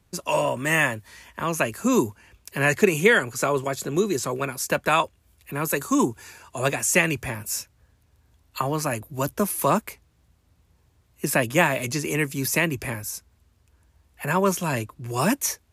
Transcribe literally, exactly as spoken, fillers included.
Oh, man. And I was like, who? And I couldn't hear him because I was watching the movie. So I went out, stepped out, and I was like, who? Oh, I got Sandy Pants. I was like, what the fuck? It's like, yeah, I just interviewed Sandy Pants. And I was like, what?